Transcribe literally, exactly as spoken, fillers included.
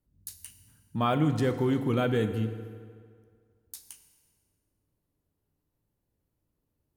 Màálù jẹ koríko lábẹ́ igi